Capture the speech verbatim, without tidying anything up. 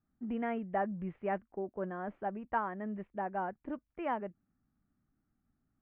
ದಿನ ಇದ್ದಾಗ ಬಿಸಿಯಾದ ಕೋಕೋನ ಸವಿತಾ ಆನಂದಿಸಿದಾಗ ತೃಪ್ತಿ ಆಗತ್ತೆ.